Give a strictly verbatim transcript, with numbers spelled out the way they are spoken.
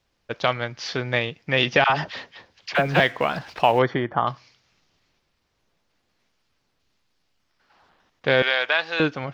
专门吃那那一家川菜馆，跑过去一趟。对对，但是怎么